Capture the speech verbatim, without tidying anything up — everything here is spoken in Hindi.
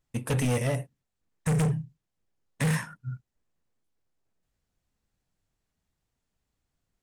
दिक्कत ये है।